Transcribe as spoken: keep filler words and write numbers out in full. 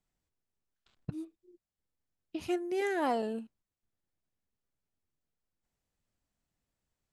Mm, ¡Qué genial!